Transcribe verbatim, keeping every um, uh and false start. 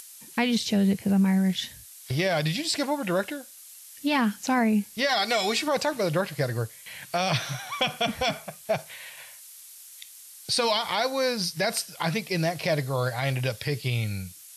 I just chose it because I'm Irish. Yeah. Did you skip over director? Yeah. Sorry. Yeah. No, we should probably talk about the director category. Uh, so I, I was, that's, I think in that category, I ended up picking